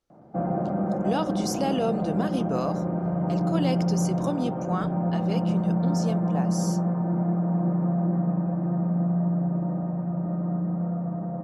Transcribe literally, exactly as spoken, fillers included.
Lors du slalom de Maribor, elle collecte ses premiers points avec une onzième place.